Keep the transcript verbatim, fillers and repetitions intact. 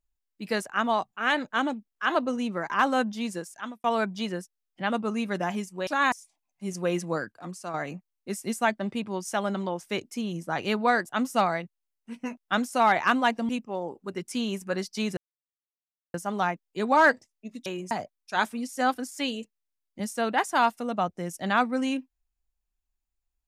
because I'm a, I'm, I'm a, I'm a believer. I love Jesus. I'm a follower of Jesus, and I'm a believer that his ways, his ways work. I'm sorry. It's, it's like them people selling them little fit teas. Like, it works. I'm sorry. I'm sorry. I'm like them people with the teas, but it's Jesus. I'm like, it worked. You could change that. Try for yourself and see. And so that's how I feel about this. And I really,